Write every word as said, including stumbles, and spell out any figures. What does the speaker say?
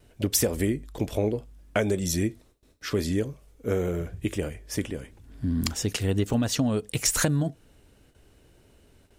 d'observer, comprendre, analyser, choisir, euh, éclairer, s'éclairer. Mmh, s'éclairer, des formations euh, extrêmement